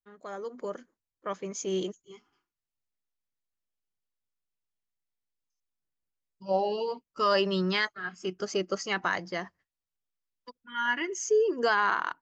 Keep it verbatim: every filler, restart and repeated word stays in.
Kuala Lumpur, provinsi ini ya. Oh, ke ininya, nah, situs-situsnya apa aja? Kemarin sih nggak